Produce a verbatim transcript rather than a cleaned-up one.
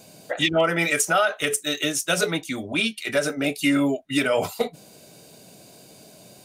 Right. You know what I mean? It's not, it's, it, it doesn't make you weak. It doesn't make you, you know,